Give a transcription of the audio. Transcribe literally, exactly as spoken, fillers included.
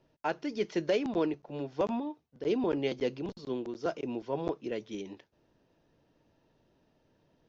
ategetse dayimoni kumuvamo, dayimoni yajyaga imuzunguza imuvamo iragenda.